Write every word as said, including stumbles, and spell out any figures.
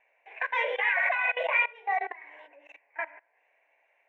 Ay, sabi-sabi doon, mami.